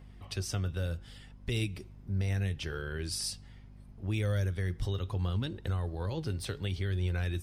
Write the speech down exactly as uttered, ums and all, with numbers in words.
to some of the big managers, we are at a very political moment in our world, and certainly here in the United